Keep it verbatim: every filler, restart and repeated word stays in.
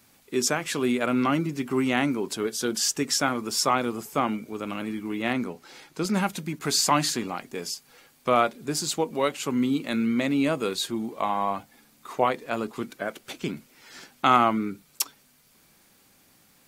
is actually at a ninety degree angle to it, so it sticks out of the side of the thumb with a ninety degree angle. It doesn't have to be precisely like this, but this is what works for me and many others who are quite eloquent at picking. Um,